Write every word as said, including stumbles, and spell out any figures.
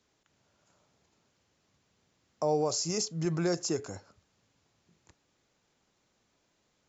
а у вас есть библиотека